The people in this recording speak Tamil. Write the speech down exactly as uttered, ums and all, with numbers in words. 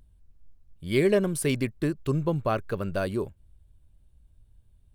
ஏளனம் செய்திட்டு துன்பம் பார்க்க வந்தாயோ.